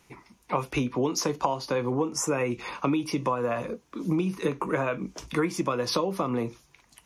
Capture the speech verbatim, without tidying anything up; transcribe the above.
of people, once they've passed over, once they are meted by their meet, uh, um, greeted by their soul family,